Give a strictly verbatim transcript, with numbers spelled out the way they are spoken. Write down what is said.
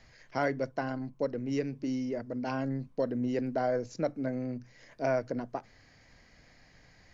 hai bờ tam Podemian pi bản đàn Podemian đại snat nâng uh, kena pak